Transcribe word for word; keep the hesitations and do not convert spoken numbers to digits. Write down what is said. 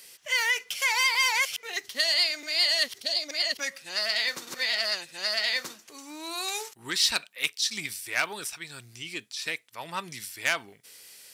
Wish hat actually Werbung? Das habe ich noch nie gecheckt. Warum haben die Werbung?